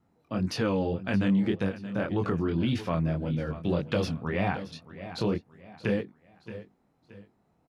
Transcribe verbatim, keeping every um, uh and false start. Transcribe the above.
until, and then you get that, that look of relief on them when their blood doesn't react. So like, they,